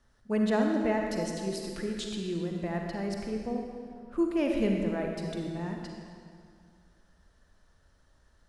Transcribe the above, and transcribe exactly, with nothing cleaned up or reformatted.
When John the Baptist used to preach to you and baptize people, who gave him the right to do that?